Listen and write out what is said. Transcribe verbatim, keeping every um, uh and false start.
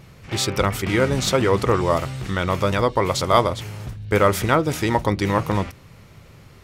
y se transfirió el ensayo a otro lugar, menos dañado por las heladas, pero al final decidimos continuar con